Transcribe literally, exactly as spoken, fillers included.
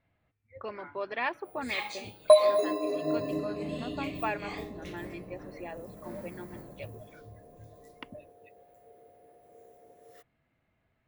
Como podrá suponerse, los antipsicóticos no son fármacos normalmente asociados con fenómenos de abuso.